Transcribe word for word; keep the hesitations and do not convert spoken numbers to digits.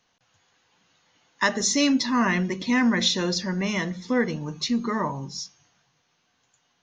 At the same time, the camera shows her man flirting with two girls.